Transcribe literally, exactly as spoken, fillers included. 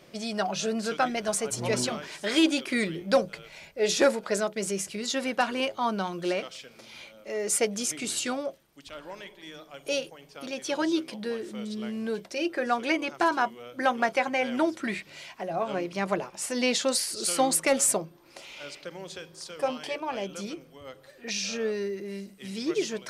Il dit non, je ne veux pas me mettre dans cette situation ridicule. Donc, je vous présente mes excuses. Je vais parler en anglais. Euh, cette discussion, et il est ironique de noter que l'anglais n'est pas ma langue maternelle non plus. Alors, eh bien voilà, les choses sont ce qu'elles sont. Comme Clément l'a dit, je vis, je